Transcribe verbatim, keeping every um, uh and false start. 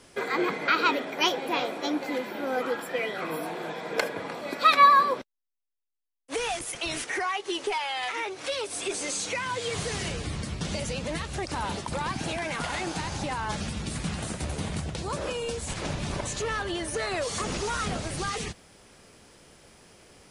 I'm, I had a great day. Thank you for the experience. Hello! This is Crikey Camp. And this is Australia Zoo. There's even Africa, right here in our own backyard. Lookies! Australia Zoo, as wild as life.